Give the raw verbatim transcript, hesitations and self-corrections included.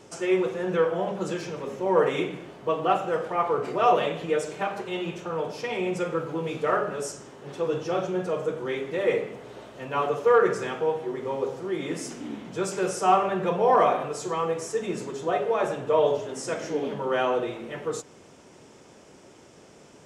stay within their own position of authority, but left their proper dwelling, he has kept in eternal chains under gloomy darkness until the judgment of the great day. And now the third example, here we go with threes. Just as Sodom and Gomorrah and the surrounding cities, which likewise indulged in sexual immorality and